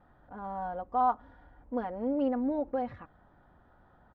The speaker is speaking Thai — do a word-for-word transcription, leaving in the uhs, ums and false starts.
เอ่อแล้วก็เหมือนมีน้ำมูกด้วยค่ะ